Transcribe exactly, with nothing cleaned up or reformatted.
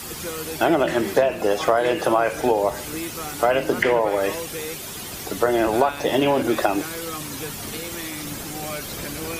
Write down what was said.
I'm going to embed this right into my floor, right at the doorway, to bring in luck to anyone who comes.